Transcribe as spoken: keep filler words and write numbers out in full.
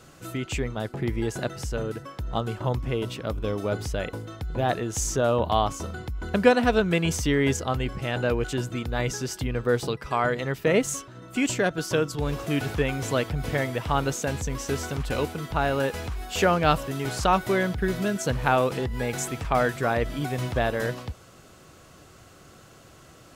featuring my previous episode on the homepage of their website. That is so awesome. I'm gonna have a mini-series on the Panda, which is the nicest universal car interface. Future episodes will include things like comparing the Honda Sensing System to OpenPilot, showing off the new software improvements and how it makes the car drive even better,